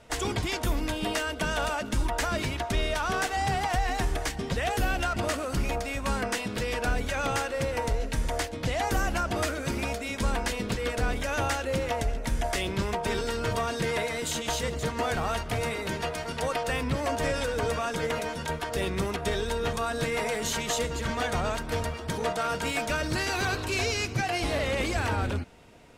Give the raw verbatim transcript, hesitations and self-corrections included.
झूठी दुनिया दा झूठा ही प्यारे, तेरा रब ही दीवाने तेरा यारे, तेरा रब ही दीवाने तेरा यारे। तेनू दिल वाले शीशे च मड़ा के, ओ तेनू दिल वाले, तेनू दिल वाले शीशे च मड़ा के खुदा दी गल की करिए यार।